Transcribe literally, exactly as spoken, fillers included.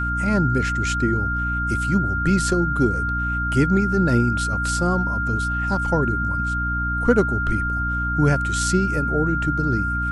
And Mister Steele, if you will be so good, give me the names of some of those half-hearted ones, critical people who have to see in order to believe.